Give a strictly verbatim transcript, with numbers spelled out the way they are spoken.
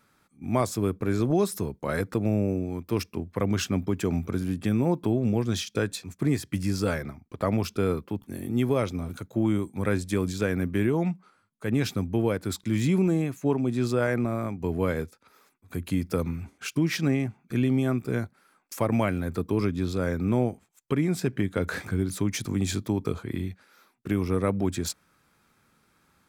массовое производство, поэтому то, что промышленным путем произведено, то можно считать, в принципе, дизайном. Потому что тут неважно, какой раздел дизайна берем, конечно, бывают эксклюзивные формы дизайна, бывают какие-то штучные элементы. Формально это тоже дизайн. Но, в принципе, как, как говорится, учат в институтах и при уже работе с